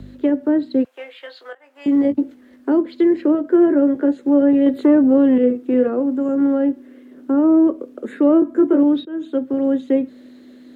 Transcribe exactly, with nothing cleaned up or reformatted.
Nepasiekia smarginiai, aukštin šoka rankas loja, cebuliai raudonuoj, šoka prūsas su prūsiai.